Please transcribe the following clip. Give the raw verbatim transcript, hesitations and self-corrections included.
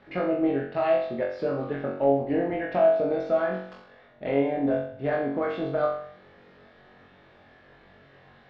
Determined meter types. We've got several different old gear meter types on this side. And uh, if you have any questions about